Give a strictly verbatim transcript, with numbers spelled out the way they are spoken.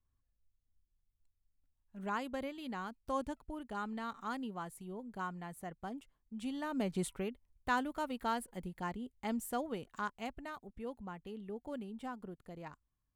રાયબરેલીના તૌધકપુર ગામના આ નિવાસીઓ ગામના સરપંચ, જિલ્લા મેજિસ્ટ્રેટ, તાલુકા વિકાસ અધિકારી એમ સૌએ આ એપના ઉપયોગ માટે લોકોને જાગૃત કર્યા.